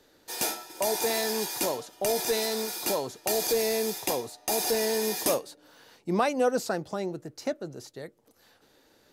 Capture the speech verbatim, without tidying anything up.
Open, close, open, close, open, close, open, close. You might notice I'm playing with the tip of the stick.